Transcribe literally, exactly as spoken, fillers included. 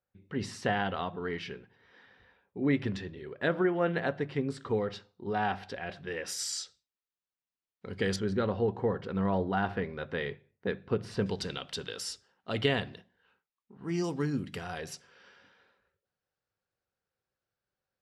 pretty sad operation. We continue. Everyone at the king's court laughed at this. Okay, so he's got a whole court, and they're all laughing that they, they put Simpleton up to this. Again, real rude, guys.